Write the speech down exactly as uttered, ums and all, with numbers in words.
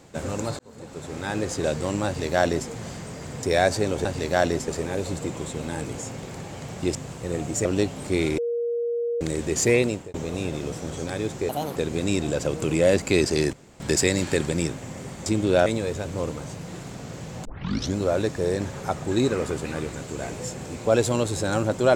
Las normas constitucionales y las normas legales se hacen los legales, escenarios institucionales. Y es en el diseño que deseen intervenir y los funcionarios que deseen intervenir y las autoridades que se deseen intervenir, es indudable de esas normas. Es indudable que deben acudir a los escenarios naturales. ¿Y cuáles son los escenarios naturales?